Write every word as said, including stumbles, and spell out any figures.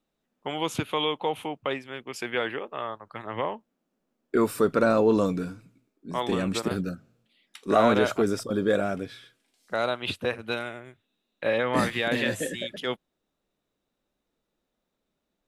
Como você falou, qual foi o país mesmo que você viajou na- no carnaval? Eu fui pra Holanda, visitei Holanda, né? Amsterdã, lá onde as Cara, coisas são liberadas. cara, Amsterdã é uma viagem assim que eu